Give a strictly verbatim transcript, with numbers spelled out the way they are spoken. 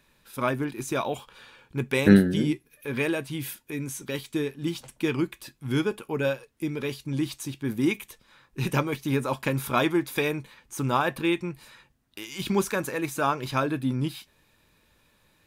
Freiwild ist ja auch eine Band, mhm. die relativ ins rechte Licht gerückt wird oder im rechten Licht sich bewegt. Da möchte ich jetzt auch kein Freiwild-Fan zu nahe treten. Ich muss ganz ehrlich sagen, ich halte die nicht